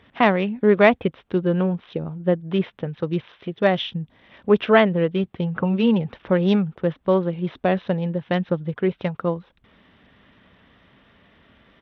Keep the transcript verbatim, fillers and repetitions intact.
Henry regretted to the nuncio that distance of his situation, which rendered it inconvenient for him to expose his person in defense of the Christian cause.